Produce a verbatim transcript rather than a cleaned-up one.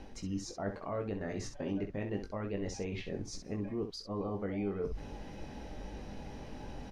These are organized by independent organizations and groups all over Europe.